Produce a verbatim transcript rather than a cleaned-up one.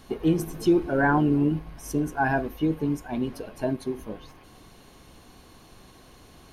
the Institute around noon since I have a few things I need to attend to first.